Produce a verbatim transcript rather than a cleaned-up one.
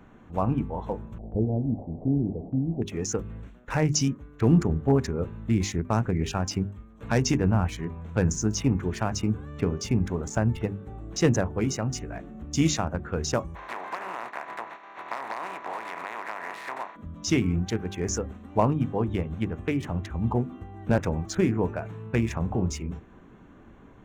王一博后，培养一起经历的第一个角色，开机种种波折，历时八个月杀青。还记得那时粉丝庆祝杀青就庆祝了三天，现在回想起来，极傻的可笑，有温暖感动，而王一博也没有让人失望。谢允这个角色，王一博演绎的非常成功，那种脆弱感非常共情。